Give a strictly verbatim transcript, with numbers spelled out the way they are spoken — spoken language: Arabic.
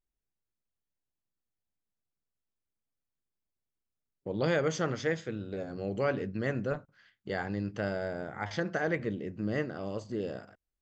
والله يا باشا، انا شايف الموضوع الادمان ده، يعني انت عشان تعالج الادمان او قصدي